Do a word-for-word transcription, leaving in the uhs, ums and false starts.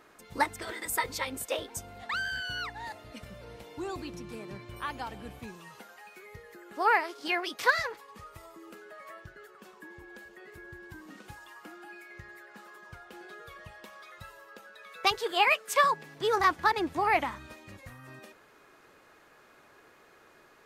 Let's go to the Sunshine State. We'll be together. I got a good feeling. Flora, here we come. Thank you, Eric. Taupe. We will have fun in Florida.